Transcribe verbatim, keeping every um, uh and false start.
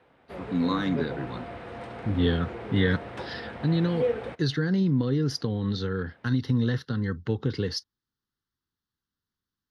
Fucking lying to everyone. Yeah, yeah. And you know, is there any milestones or anything left on your bucket list